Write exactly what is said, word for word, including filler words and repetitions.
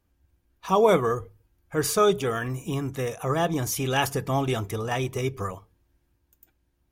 However, her sojourn in the Arabian Sea lasted only until late April.